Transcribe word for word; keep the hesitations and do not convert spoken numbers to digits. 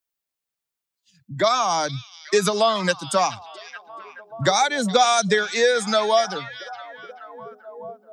God is alone at the top. God is God, there is no other.